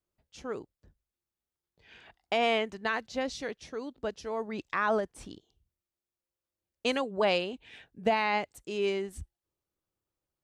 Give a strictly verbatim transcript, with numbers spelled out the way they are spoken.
truth. And not just your truth, but your reality in a way that is